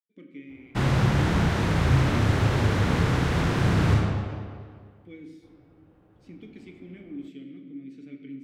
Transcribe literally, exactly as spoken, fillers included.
Porque, pues, siento que sí fue una evolución, ¿no? Como dices al principio.